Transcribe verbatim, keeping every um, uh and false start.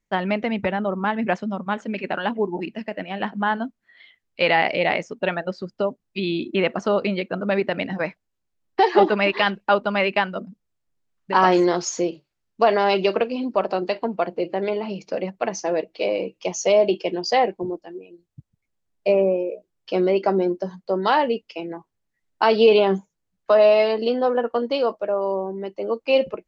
Totalmente mi pierna normal, mis brazos normal, se me quitaron las burbujitas que tenía en las manos. Era, era eso, tremendo susto. Y, y de paso inyectándome vitaminas B, automedican- automedicándome, de Ay, paso. no, sí. Bueno, eh, yo creo que es importante compartir también las historias para saber qué, qué hacer y qué no hacer, como también eh, qué medicamentos tomar y qué no. Ay, Irian, fue lindo hablar contigo, pero me tengo que ir porque